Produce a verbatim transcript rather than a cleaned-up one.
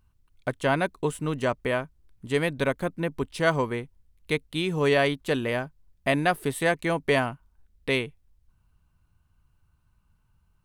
ਅਚਾਨਕ ਉਸ ਨੂੰ ਜਾਪਿਆ ਜਿਵੇਂ ਦਰਖ਼ਤ ਨੇ ਪੁੱਛਿਆ ਹੋਵੇ ਕਿ ਕੀ ਹੋਇਆ ਈ ਝੱਲਿਆ, ਏਨਾ ਫਿੱਸਿਆ ਕਿਉਂ ਪਿਆਂ? ਤੇ